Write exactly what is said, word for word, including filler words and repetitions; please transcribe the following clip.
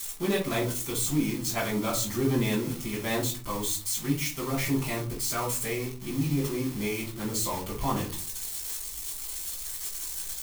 When at length the Swedes, having thus driven in the advanced posts, reached the Russian camp itself, they immediately made an assault upon it.